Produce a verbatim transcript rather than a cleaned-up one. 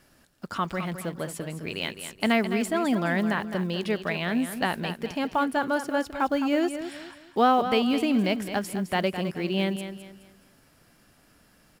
a comprehensive list of ingredients. And I recently learned that the major brands that make the tampons that most of us probably use, well, they use a mix of synthetic ingredients